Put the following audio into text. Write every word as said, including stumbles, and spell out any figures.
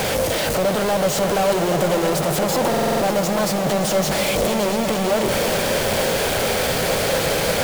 Por otro lado, sopla hoy viento del oeste flojo con ramos más intensos en el interior